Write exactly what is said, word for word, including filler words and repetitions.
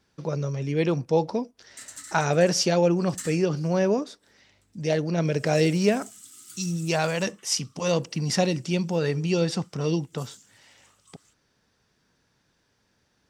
cuando me libere un poco, a ver si hago algunos pedidos nuevos de alguna mercadería y a ver si puedo optimizar el tiempo de envío de esos productos.